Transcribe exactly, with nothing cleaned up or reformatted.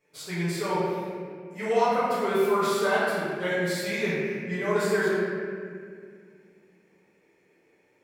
And so you walk up to the first set that you see, and you notice there's a